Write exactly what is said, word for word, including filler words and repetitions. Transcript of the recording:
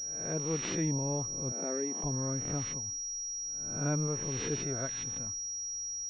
Edward Seymour of Barry Pomeroy Castle, an emblem for the city of Exeter.